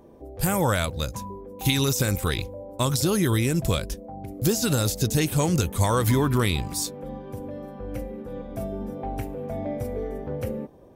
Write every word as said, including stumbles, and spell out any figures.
power outlet, keyless entry, auxiliary input. Visit us to take home the car of your dreams.